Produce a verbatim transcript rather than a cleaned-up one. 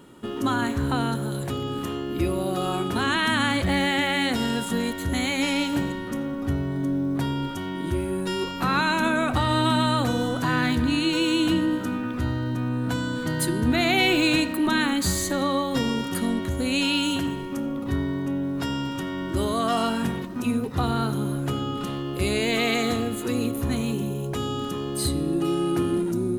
My heart, you're my everything. You are all I need to make my soul complete. Lord, you are everything to